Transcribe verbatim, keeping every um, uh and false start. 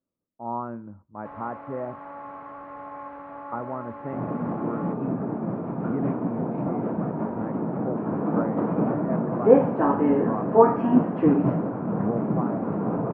on my podcast. I want to thank you for giving me a chance tonight to hope and pray that everybody. This stop is fourteenth Street.